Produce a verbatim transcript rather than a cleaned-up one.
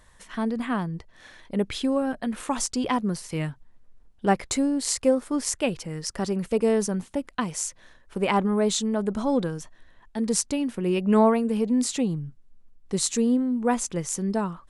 hand in hand, in a pure and frosty atmosphere, like two skilful skaters cutting figures on thick ice for the admiration of the beholders, and disdainfully ignoring the hidden stream, the stream restless and dark,